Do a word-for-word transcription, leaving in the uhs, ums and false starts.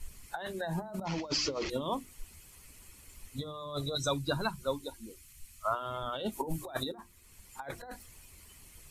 annaha bahwasanya nya nya zaujah lah, zaujah dia. Ah, ya, perempuan dia lah. Atas